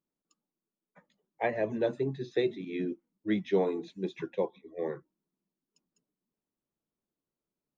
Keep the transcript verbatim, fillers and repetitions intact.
"I have nothing to say to you," rejoins Mister Tulkinghorn.